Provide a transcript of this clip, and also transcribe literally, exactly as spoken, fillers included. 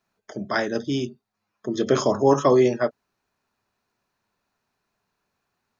ผมไปแล้วพี่ ผมจะไปขอโทษเขาเองครับ